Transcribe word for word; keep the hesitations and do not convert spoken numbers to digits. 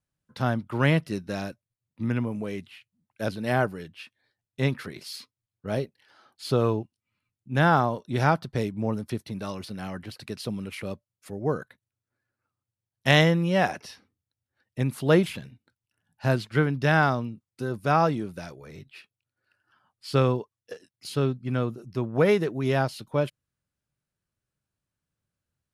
time granted that minimum wage as an average increase, right? So now you have to pay more than fifteen dollars an hour just to get someone to show up for work. And yet, inflation has driven down the value of that wage. So, so you know, the, the way that we ask the question